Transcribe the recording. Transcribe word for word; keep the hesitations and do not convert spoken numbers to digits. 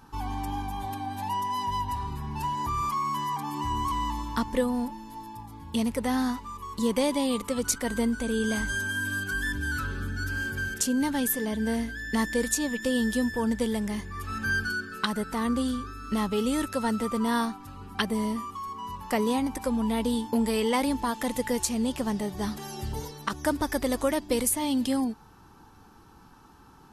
அப்புறம் எனக்கு தான் எதை எதை எடுத்து வச்சுக்கிறதுன்னு தெரியல. சின்ன வயசுல இருந்து நான் திருச்சியை விட்டு எங்கேயும் போனது இல்லைங்க. அதை தாண்டி நான் வெளியூருக்கு வந்ததுன்னா அது கல்யாணத்துக்கு முன்னாடி உங்க எல்லாரையும் பாக்கிறதுக்கு சென்னைக்கு வந்ததுதான். அக்கம் பக்கத்துல கூட பெருசா எங்கேயும்